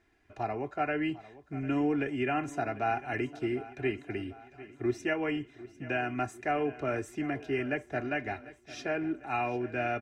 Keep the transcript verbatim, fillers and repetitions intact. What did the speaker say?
لپاره وکاروي نو له ایران سره به اړیکې پرې کړي. روسیه وایي د مسکو په سیمه کې لږ تر لږه شل او د